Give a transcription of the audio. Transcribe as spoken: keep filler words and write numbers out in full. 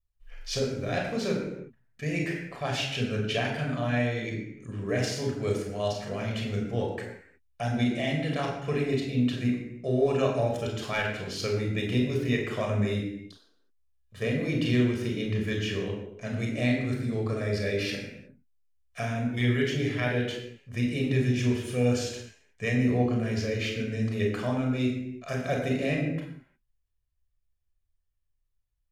So that was a big question that Jack and I wrestled with whilst writing the book. And we ended up putting it into the order of the title. So we begin with the economy, then we deal with the individual, and we end with the organization. And we originally had it the individual first, then the organization, and then the economy. And at the end,